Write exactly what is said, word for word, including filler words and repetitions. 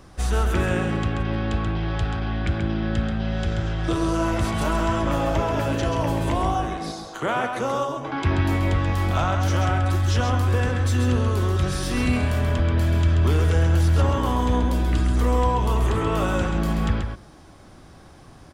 Of it. The last time I heard your voice crackle, I tried to jump into the sea within a stone's throw of ruin.